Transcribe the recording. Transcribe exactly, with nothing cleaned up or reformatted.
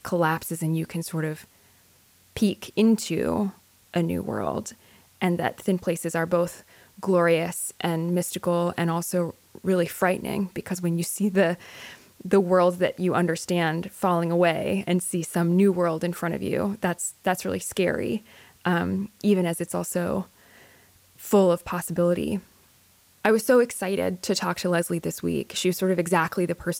collapses and you can sort of peek into a new world, and that Thin Places are both glorious and mystical and also really frightening, because when you see the the world that you understand falling away and see some new world in front of you, that's that's really scary, um, even as it's also full of possibility. I was so excited to talk to Leslie this week. She was sort of exactly the person